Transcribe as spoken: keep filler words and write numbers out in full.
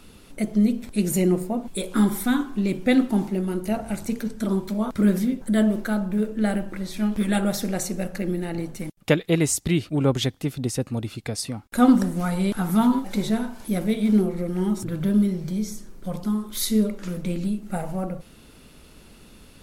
ethnique et xénophobe. Et enfin, les peines complémentaires, article trente-trois, prévues dans le cadre de la répression de la loi sur la cybercriminalité. Quel est l'esprit ou l'objectif de cette modification? Comme vous voyez, avant, déjà, il y avait une ordonnance de deux mille dix portant sur le délit par voie de